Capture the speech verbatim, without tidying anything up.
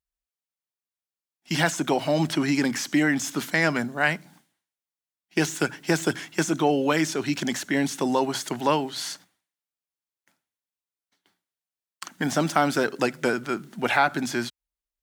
he has to go home so he can experience the famine, right? He has to, he has to, he has to go away so he can experience the lowest of lows. And sometimes that, like the, the what happens is